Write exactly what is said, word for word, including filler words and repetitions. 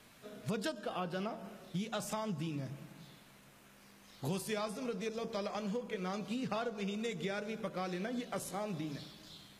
वजद का आ जाना ये आसान दीन है। गौसे आजम रज़ी अल्लाह ताला अन्हो के नाम की हर महीने ग्यारहवीं पका लेना ये आसान दीन है।